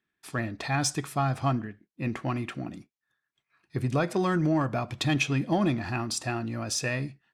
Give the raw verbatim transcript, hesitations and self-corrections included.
Fantastic five hundred in twenty twenty. If you'd like to learn more about potentially owning a Houndstown U S A,